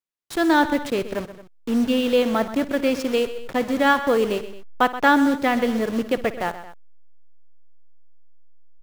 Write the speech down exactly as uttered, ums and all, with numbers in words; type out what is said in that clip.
വിശ്വനാഥ ക്ഷേത്രം ഇന്ത്യയിലെ മധ്യപ്രദേശിലെ ഖജുരാഹോയിലെ പത്താം നൂറ്റാണ്ടിൽ നിർമ്മിക്കപ്പെട്ട